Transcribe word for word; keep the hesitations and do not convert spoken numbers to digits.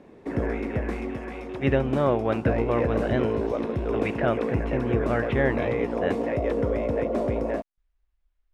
We don't know when the war will end, so we can't continue our journey, he said.